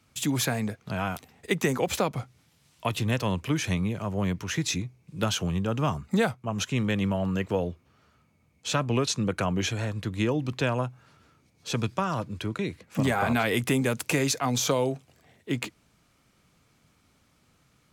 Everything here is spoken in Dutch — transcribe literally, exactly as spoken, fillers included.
steward zijnde. Nou ja, ik denk opstappen. Als je net aan het plus hing, of woon je positie, dan zou je dat doen. Ja. Maar misschien ben die man, ik wel, ze belutsen bij Cambuur, ze hebben natuurlijk geld betalen. Ze bepalen het natuurlijk ik. Ja, nou, ik denk dat Kees Anso, ik,